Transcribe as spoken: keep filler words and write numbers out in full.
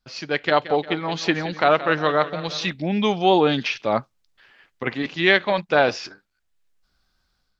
se daqui a pouco ele não seria um cara para jogar como segundo volante, tá? Porque o que acontece?